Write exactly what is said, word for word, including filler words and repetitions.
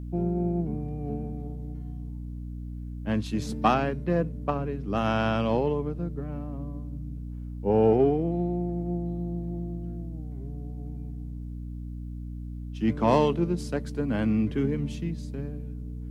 And she spied dead bodies lying all over the ground. Oh. She called to the sexton, and to him she said,